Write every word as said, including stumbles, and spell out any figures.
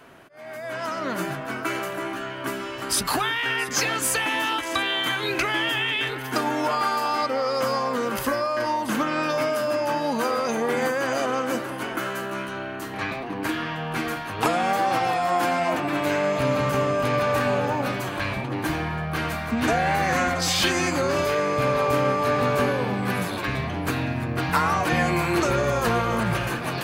So quench yourself and drink the water that flows below her head. Oh, no. There she goes out in the